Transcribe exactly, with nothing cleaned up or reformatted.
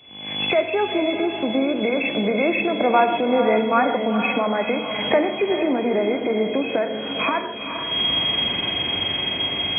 statue of unity સુધી દેશ વિદેશના પ્રવાસીઓને રેલમાર્ગ પહોંચવા માટે કનેક્ટિવિટી મળી રહે તે હેતુસર હાથ